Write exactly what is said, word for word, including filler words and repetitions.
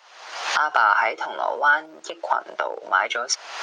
阿爸喺銅鑼灣益群道買咗